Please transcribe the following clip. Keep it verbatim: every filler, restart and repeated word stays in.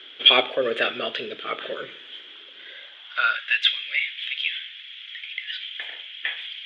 popcorn without melting the popcorn. Uh, that's one way. Thank you.